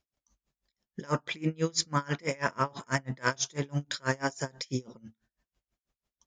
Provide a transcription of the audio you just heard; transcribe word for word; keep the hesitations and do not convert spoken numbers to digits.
Laut Plinius malte er auch eine Darstellung dreier Satyrn.